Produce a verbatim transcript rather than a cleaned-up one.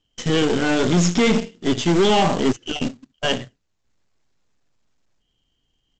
C'est euh, risqué, et tu vois, et ça, ouais.